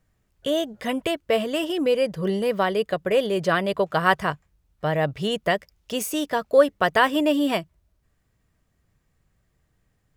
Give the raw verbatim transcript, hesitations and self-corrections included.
एक घंटे पहले ही मेरे धुलने वाले कपड़े ले जाने को कहा था पर अभी तक किसी का कोई पता ही नहीं है।